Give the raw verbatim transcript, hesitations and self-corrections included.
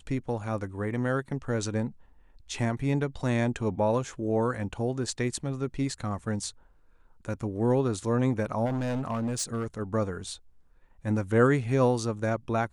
people how the great American president championed a plan to abolish war and told the statesmen of the peace conference that the world is learning that all men on this earth are brothers, and the very hills of that black